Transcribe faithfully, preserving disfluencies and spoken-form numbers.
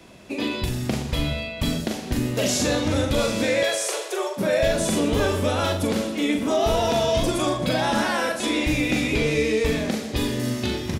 Deixa-me do avesso, tropeço, levanto e volto pra ti.